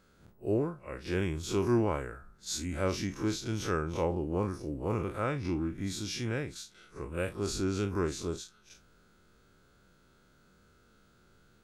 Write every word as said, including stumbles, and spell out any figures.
Or Argentine silver wire. See how she twists and turns all the wonderful one-of-a-kind jewelry pieces she makes, from necklaces and bracelets